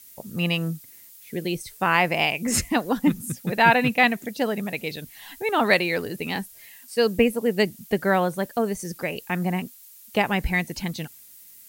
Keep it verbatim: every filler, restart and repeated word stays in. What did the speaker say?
meaning she released five eggs at once without any kind of fertility medication. I mean, already you're losing us. So basically the, the girl is like, oh, this is great. I'm going to get my parents' attention.